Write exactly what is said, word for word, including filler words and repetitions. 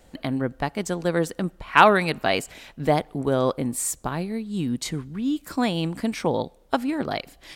And Rebecca delivers empowering advice that will inspire you to reclaim control of your life.